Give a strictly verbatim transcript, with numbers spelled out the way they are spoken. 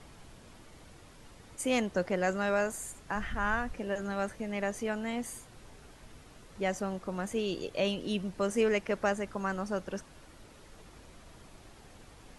Siento que las nuevas, ajá, que las nuevas generaciones ya son como así, e imposible que pase como a nosotros.